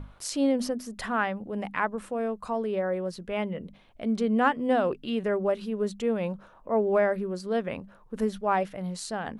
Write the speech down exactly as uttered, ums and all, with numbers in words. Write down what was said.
seen him since the time when the Aberfoyle colliery was abandoned, and did not know either what he was doing or where he was living with his wife and his son.